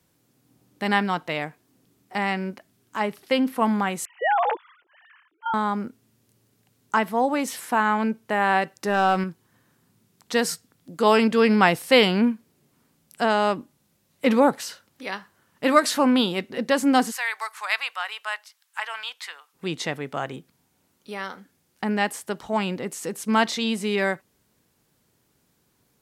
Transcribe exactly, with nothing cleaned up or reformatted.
then I'm not there. And I think for myself, um, I've always found that um, just going, doing my thing, uh, it works. Yeah. It works for me. It, it doesn't necessarily work for everybody, but I don't need to reach everybody. Yeah. And that's the point. It's it's much easier